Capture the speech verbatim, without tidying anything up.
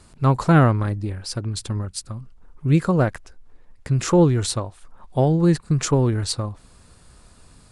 "Now, Clara, my dear," said Mister Murdstone, "recollect. Control yourself. Always control yourself."